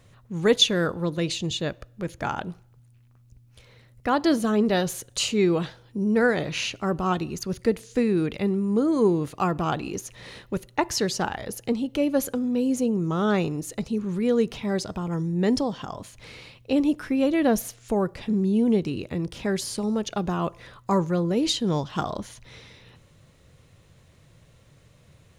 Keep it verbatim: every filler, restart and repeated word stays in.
richer relationship with God. God designed us to nourish our bodies with good food and move our bodies with exercise. And he gave us amazing minds, and he really cares about our mental health. And he created us for community and cares so much about our relational health.